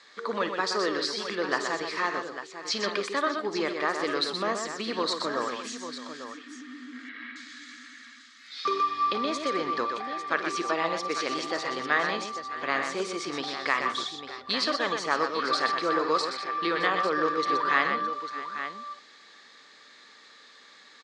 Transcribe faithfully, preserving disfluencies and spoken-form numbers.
como el paso de los siglos las ha dejado, sino que estaban cubiertas de los más vivos colores. En este evento participarán especialistas alemanes, franceses y mexicanos, y es organizado por los arqueólogos Leonardo López Luján,